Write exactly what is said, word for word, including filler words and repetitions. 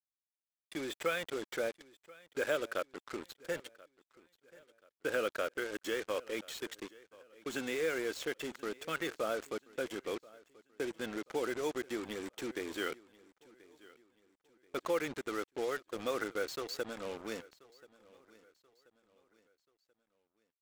She was trying to attract the helicopter crew's attention. The helicopter, a Jayhawk H sixty, was in the area searching for a twenty-five foot pleasure boat that had been reported overdue nearly two days earlier. According to the report, the motor vessel Seminole Wind